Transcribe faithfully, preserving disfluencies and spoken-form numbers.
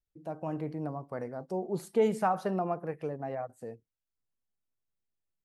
इतना क्वांटिटी नमक पड़ेगा, तो उसके हिसाब से नमक रख लेना याद से।